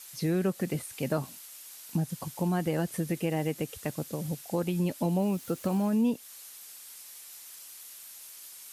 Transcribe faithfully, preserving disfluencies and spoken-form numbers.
じゅうろくですけど、まずここまでは続けられてきたことを誇りに思うとともに、